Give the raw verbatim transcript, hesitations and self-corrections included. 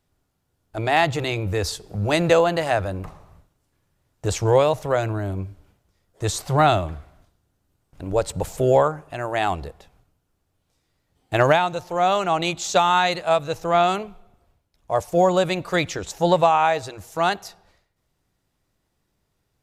imagining this window into heaven, this royal throne room, this throne, and what's before and around it. And around the throne, on each side of the throne, are four living creatures full of eyes in front